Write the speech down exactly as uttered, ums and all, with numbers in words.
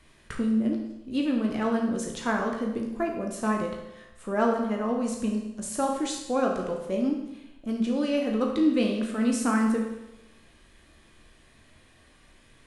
between them, even when Ellen was a child, had been quite one-sided, for Ellen had always been a selfish, spoiled little thing, and Julia had looked in vain for any signs of